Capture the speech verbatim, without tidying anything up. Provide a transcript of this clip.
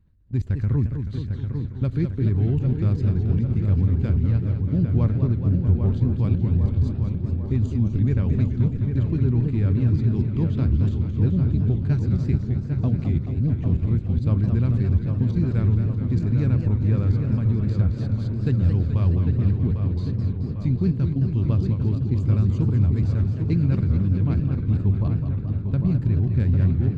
Destaca Reuters. La Fed elevó su tasa de política monetaria un cuarto de punto porcentual en su primer aumento, después de lo que habían sido dos años de un tipo casi seco, aunque muchos responsables de la Fed consideraron que serían apropiadas mayores alzas, señaló Powell el jueves. cincuenta puntos básicos estarán sobre la mesa en la reunión de mayo, dijo Powell. También creo que hay algo